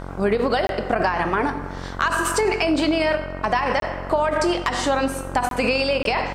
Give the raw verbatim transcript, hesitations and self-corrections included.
ഒഴിവുകൾ ഇപ്രകാരമാണ്. Assistant engineer അതായത് ക്വാളിറ്റി അഷ്വറൻസ് തസ്തികയിലേക്ക്